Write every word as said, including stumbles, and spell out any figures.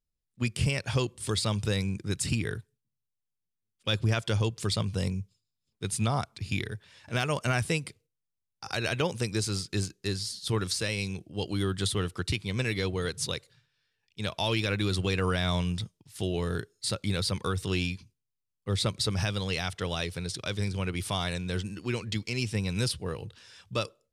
we can't hope for something that's here. Like, we have to hope for something that's not here. And I don't, and I think, I, I don't think this is, is, is sort of saying what we were just sort of critiquing a minute ago, where it's like, you know, all you got to do is wait around for, you know, some earthly or some, some heavenly afterlife, and it's, everything's going to be fine. And there's, we don't do anything in this world. But